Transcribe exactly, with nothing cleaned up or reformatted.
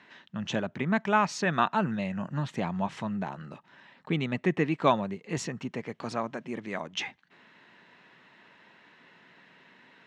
Non c'è la prima classe, ma almeno non stiamo affondando. Quindi mettetevi comodi e sentite che cosa ho da dirvi oggi.